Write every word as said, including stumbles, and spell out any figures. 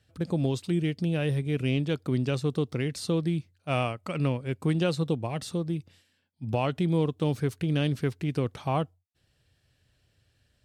ਆਪਣੇ ਕੋਲ mostly rate ਨਹੀਂ ਆਏ ਹੈਗੇ। ਰੇਂਜ ਇਕਵੰਜਾ ਸੌ ਤੋਂ ਤ੍ਰੇਹਠ ਸੌ ਦੀ ਨੋ ਇਕਵੰਜਾ ਸੌ ਤੋਂ ਬਾਹਠ ਸੌ ਦੀ, ਬਾਲਟੀਮੋਰ ਤੋਂ ਫਿਫਟੀ ਨਾਈਨ ਫਿਫਟੀ ਤੋਂ ਅਠਾਹਠ